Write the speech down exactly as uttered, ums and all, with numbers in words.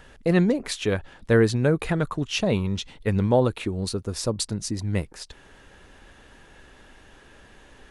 In a mixture, there is no chemical change in the molecules of the substances mixed.